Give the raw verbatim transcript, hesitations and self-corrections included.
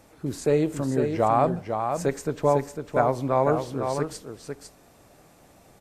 who save from, who your, save job, from your job six to twelve thousand dollars or six or six